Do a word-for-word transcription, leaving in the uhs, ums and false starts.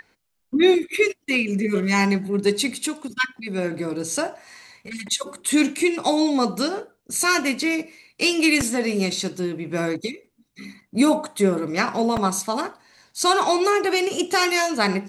Mümkün değil diyorum yani burada. Çünkü çok uzak bir bölge orası. Yani çok Türk'ün olmadığı, sadece İngilizlerin yaşadığı bir bölge. Yok diyorum ya, olamaz falan. Sonra onlar da beni İtalyan zannetti.